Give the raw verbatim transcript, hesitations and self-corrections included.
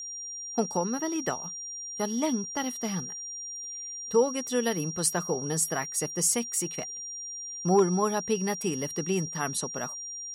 Hon kommer väl idag? Jag längtar efter henne. Tåget rullar in på stationen strax efter sex ikväll. Mormor har piggnat till efter blindtarmsoperation.